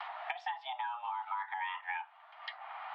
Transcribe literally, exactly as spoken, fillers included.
Who says you know more, Mark or Andrew?